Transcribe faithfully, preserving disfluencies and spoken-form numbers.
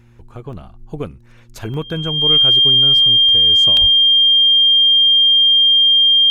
하거나 혹은 잘못된 정보를 가지고 있는 상태에서